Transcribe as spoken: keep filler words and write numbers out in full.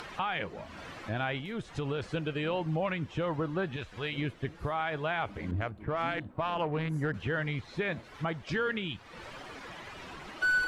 Iowa. And I used to listen to the old morning show religiously, used to cry laughing. Have tried following your journey since. My journey